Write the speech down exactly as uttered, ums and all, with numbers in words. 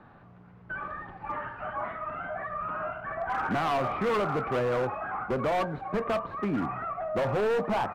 Now, sure of the trail, the dogs pick up speed. The whole pack